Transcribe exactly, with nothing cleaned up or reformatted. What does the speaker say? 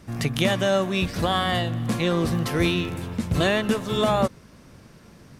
Together we climb hills and trees, learned of love.